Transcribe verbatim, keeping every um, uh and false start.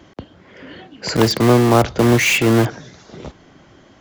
с восьмым марта мужчины